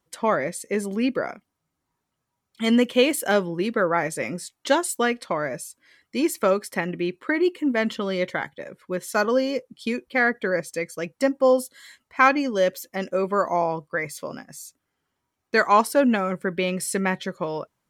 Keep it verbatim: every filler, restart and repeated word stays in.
Taurus is Libra. In the case of Libra risings, just like Taurus, these folks tend to be pretty conventionally attractive, with subtly cute characteristics like dimples, pouty lips, and overall gracefulness. They're also known for being symmetrical